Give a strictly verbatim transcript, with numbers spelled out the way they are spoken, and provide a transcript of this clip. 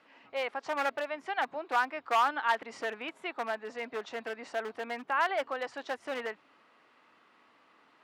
E facciamo la prevenzione appunto anche con altri servizi, come ad esempio il centro di salute mentale e con le associazioni del